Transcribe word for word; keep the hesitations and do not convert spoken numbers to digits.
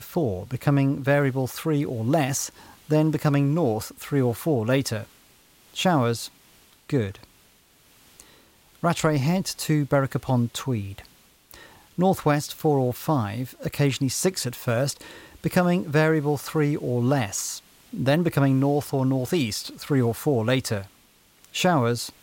four, becoming variable three or less, then becoming north three or four later. Showers, good. Rattray Head to Berwick upon Tweed. Northwest four or five, occasionally six at first, becoming variable three or less, then becoming north or northeast three or four later. Showers,